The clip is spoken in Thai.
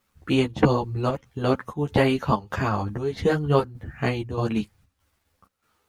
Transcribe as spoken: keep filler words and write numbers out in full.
เปลี่ยนโฉมรถรถคู่ใจของเขาด้วยเครื่องยนต์ไฮดรอลิก